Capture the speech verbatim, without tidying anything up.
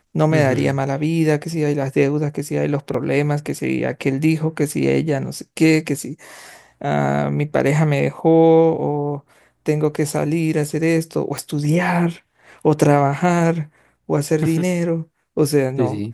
No me daría Ujú. mala vida, que si hay las deudas, que si hay los problemas, que si aquel dijo, que si ella no sé qué, que si ah, mi pareja me dejó, o tengo que salir a hacer esto, o estudiar, o trabajar, o hacer dinero. O sea, Sí, no. sí.